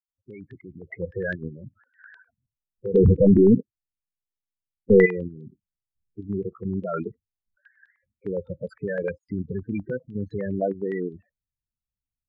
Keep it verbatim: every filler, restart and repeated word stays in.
que dice que es lo que hace daño, ¿no? Por eso también eh, es muy recomendable que las papas que hagas siempre fritas no sean las de